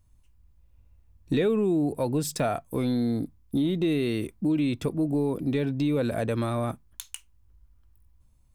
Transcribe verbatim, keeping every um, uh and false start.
Lewru Agusta un nyide ɓuri toɓugo nder diwaal adamawa.